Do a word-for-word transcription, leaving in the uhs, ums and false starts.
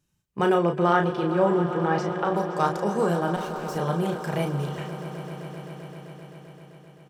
Manolo Blahnikin joulunpunaiset avokkaat ohuella nahkaisella nilkkaremmillä.